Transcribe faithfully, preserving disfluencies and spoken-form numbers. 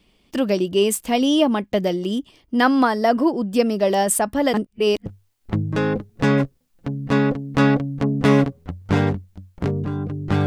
ತ್ರುಗಳಿಗೆ ಸ್ಥಳೀಯ ಮಟ್ಟದಲ್ಲಿ ನಮ್ಮ ಲಘು ಉದ್ಯಮಿಗಳ ಸಫಲತೆ